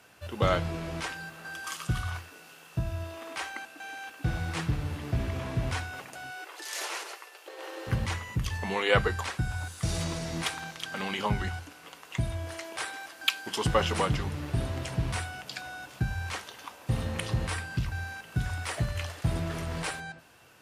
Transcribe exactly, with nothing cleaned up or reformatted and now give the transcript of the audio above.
Too bad. I'm only epic. And only hungry. What's so special about you?